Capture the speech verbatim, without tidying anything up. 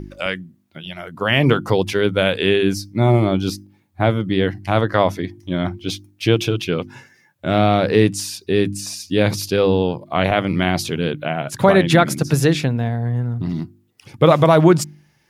a you know grander culture that is no no no just have a beer, have a coffee, you know, just chill chill chill. Uh, it's it's yeah, still I haven't mastered it. At it's quite a juxtaposition means. there, you know. Mm-hmm. But but I would